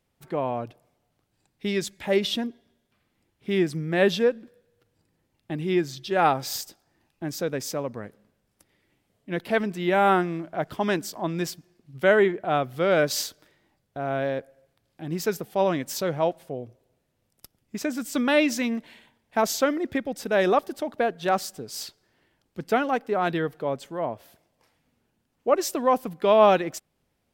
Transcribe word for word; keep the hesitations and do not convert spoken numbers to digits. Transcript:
of God. He is patient, He is measured, and He is just, and so they celebrate. You know, Kevin DeYoung uh, comments on this very uh, verse, uh, and he says the following, it's so helpful. He says, it's amazing how so many people today love to talk about justice, but don't like the idea of God's wrath. What is the wrath of God?